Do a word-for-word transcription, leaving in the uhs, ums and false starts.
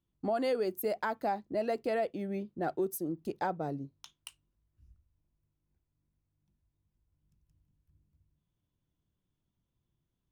ma ọ na-ewete aka n'elekere iri na otu nke abalị.